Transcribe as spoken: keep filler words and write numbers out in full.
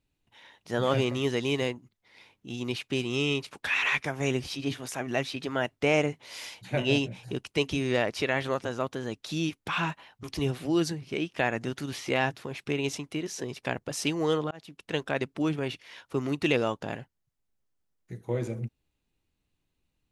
dezenove aninhos ali, né? E inexperiente, tipo, caraca, velho, cheio de responsabilidade, cheio de matéria. Ninguém, eu que tenho que eh, tirar as notas altas aqui, pá, muito nervoso. E aí, cara, deu tudo certo, foi uma experiência interessante, cara. Passei um ano lá, tive que trancar depois, mas foi muito legal, cara. Que coisa.